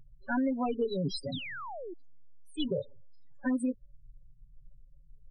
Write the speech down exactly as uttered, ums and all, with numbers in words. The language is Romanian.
Am nevoie de liniște. Sigur, am zis,